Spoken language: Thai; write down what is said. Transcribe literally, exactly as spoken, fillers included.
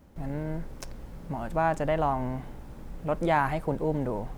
งั้นหมอว่าจะได้ลองลดยาให้คุณอุ้มดู